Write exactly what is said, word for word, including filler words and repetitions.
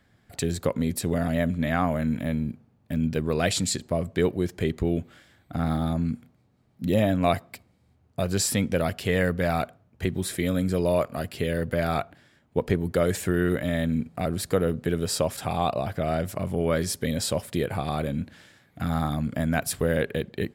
has got me to where I am now, and, and, and the relationships I've built with people. Um, yeah, and like I just think that I care about people's feelings a lot. I care about what people go through, and I've just got a bit of a soft heart. Like I've I've always been a softie at heart, and um, and that's where it, it, it